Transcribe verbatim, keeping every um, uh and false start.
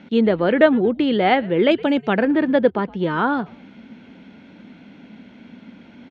இந்த வருடம் ஊட்டியில வெள்ளைப்பனி படர்ந்திருந்தது பாத்தியா?